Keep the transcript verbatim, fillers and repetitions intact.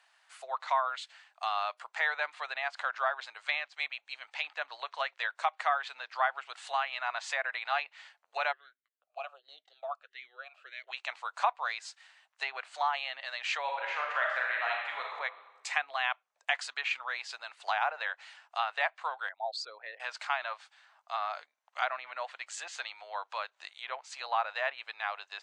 four cars, uh, prepare them for the NASCAR drivers in advance, maybe even paint them to look like they're cup cars and the drivers would fly in on a Saturday night, whatever whatever local market they were in for that weekend for a cup race, they would fly in and then show up at a short track Saturday night, do a quick ten-lap exhibition race, and then fly out of there. Uh, that program also has kind of, uh, I don't even know if it exists anymore, but you don't see a lot of that even now to this